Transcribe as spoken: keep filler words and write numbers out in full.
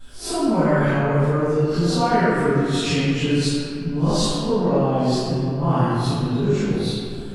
Somewhere, however, the desire for these changes must arise in the minds of individuals.